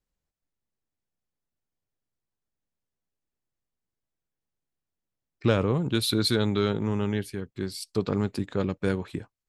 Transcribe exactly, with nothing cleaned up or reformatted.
Claro, yo estoy estudiando en una universidad que es totalmente dedicada a la pedagogía.